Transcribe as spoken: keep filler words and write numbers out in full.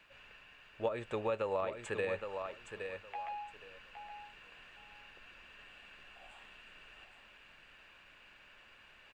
What is the weather like what is today? The weather like today?